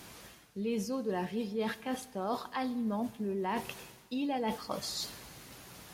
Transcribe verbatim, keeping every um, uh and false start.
Les eaux de la rivière Castor alimentent le lac Île-à-la-Crosse.